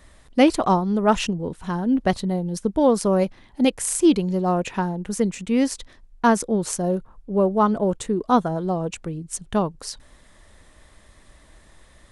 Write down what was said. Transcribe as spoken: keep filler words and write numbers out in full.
Later on, the Russian wolfhound, better known as the Borzoi, an exceedingly large hound, was introduced, as also were one or two other large breeds of dogs.